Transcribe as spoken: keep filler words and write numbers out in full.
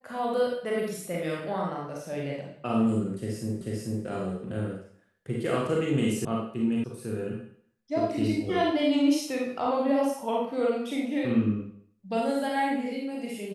kaldı demek istemiyorum. O anlamda söyledim. Anladım. Kesin kesinlikle anladım. Evet. Peki ata binmeyi se At binmeyi çok severim. Ya, Çok keyifli olur. küçükken denemiştim ama biraz korkuyorum çünkü Hımm. bana zarar verir mi düşün